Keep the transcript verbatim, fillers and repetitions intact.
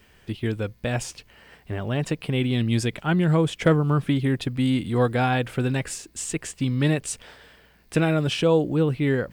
to hear the best in Atlantic Canadian music. I'm your host, Trevor Murphy, here to be your guide for the next sixty minutes. Tonight on the show, we'll hear